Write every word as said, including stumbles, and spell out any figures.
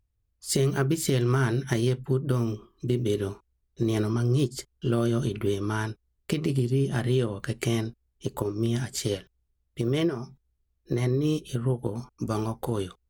Ceng abicel man aye pud dong bibedo nino mangic loyo i dwe man ki digiri aryo keken i kom mia acel. Pi meno nen ni iruko bongo koyo.